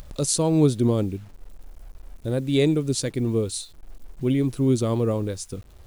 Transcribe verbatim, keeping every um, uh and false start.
A song was demanded, and at the end of the second verse, William threw his arm around Esther.